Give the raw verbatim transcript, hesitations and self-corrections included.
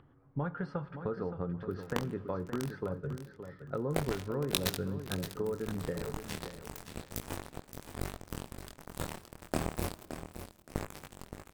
Microsoft Puzzle Hunt was founded by Bruce Levin, along with Roy Levin and Gordon Dale.